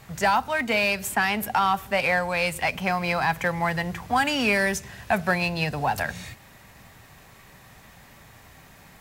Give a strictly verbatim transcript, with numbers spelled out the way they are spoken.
Doppler Dave signs off the airways at K O M U after more than twenty years of bringing you the weather.